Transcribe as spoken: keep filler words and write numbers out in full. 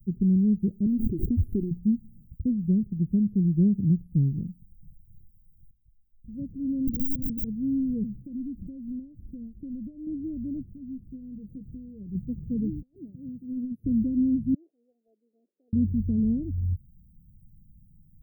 Ce témoignage de Annick Carcelletti, présidente de Femmes Solidaires Marseille. Votre lumière aujourd'hui, samedi treize mars, c'est le dernier jour de l'exposition de photos de portraits de femmes. C'est le dernier jour, on va les installer tout à l'heure.